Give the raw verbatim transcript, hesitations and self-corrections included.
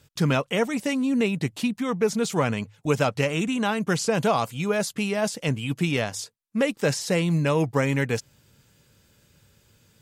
to mail everything you need to keep your business running with up to eighty-nine percent off U S P S and U P S. Make the same no-brainer decision.